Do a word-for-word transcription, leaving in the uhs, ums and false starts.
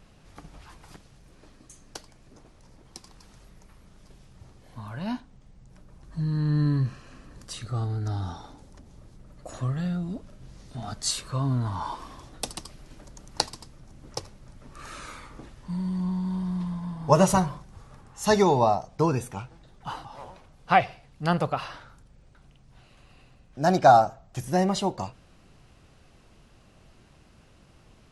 あれ？うーん、違うな。これは違うな。うーん。和田さん、作業はどうですか？はい、なんとか。何か手伝いましょうか？